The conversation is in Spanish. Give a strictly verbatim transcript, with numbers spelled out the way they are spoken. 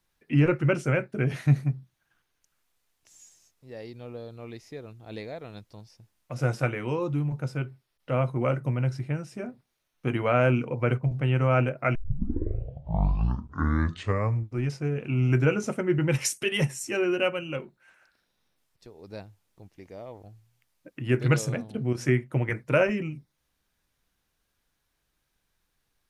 Y era el primer semestre. Y ahí no lo, no lo hicieron, alegaron entonces. O sea, se alegó, tuvimos que hacer trabajo igual con menos exigencia, pero igual varios compañeros ale- ale- echando. Y ese, literal, esa fue mi primera experiencia de drama en la U. Chuta, complicado, po. Y el primer semestre, Pero, pues sí, como que entré y